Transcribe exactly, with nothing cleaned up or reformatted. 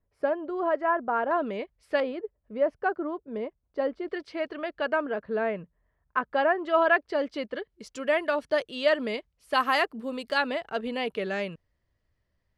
सन दू हजार बारह मे सईद वयस्कक रूपमे चलचित्र क्षेत्रमे कदम रखलनि आ करण जौहरक चलचित्र स्टूडेंट ऑफ द ईयर मे सहायक भूमिकामे अभिनय कयलनि।